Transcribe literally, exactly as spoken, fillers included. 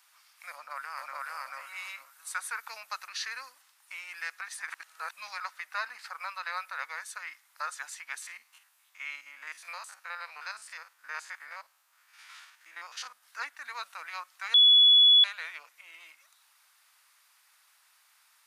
No, no, no, no, no, no. Y se acerca un patrullero y le prende el nube del hospital y Fernando levanta la cabeza y hace así que sí. Y le dice, ¿no vas a esperar la ambulancia? Le hace que no. Y le digo, yo ahí te levanto, le digo, te voy a... Le digo, y...